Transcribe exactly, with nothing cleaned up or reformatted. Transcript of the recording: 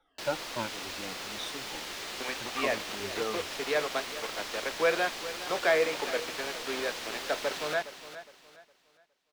Sería, esto sería lo más importante. Recuerda no caer en conversaciones fluidas con esta persona.